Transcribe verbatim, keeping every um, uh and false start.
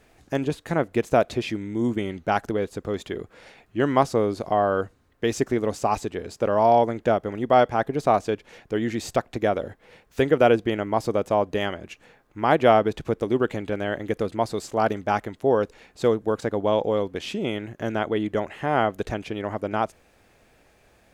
and just kind of gets that tissue moving back the way it's supposed to. Your muscles are basically little sausages that are all linked up. And when you buy a package of sausage, they're usually stuck together. Think of that as being a muscle that's all damaged. My job is to put the lubricant in there and get those muscles sliding back and forth so it works like a well-oiled machine, and that way you don't have the tension, you don't have the knots.